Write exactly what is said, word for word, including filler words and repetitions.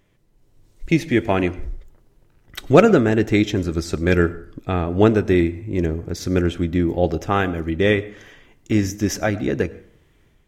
Peace be upon you. One of the meditations of a submitter, uh, one that they, you know, as submitters we do all the time, every day, is this idea that